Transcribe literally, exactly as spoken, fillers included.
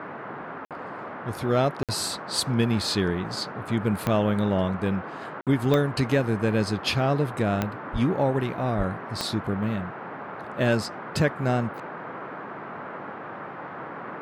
Well, throughout this mini-series, if you've been following along, then we've learned together that as a child of God, you already are a Superman. As Technon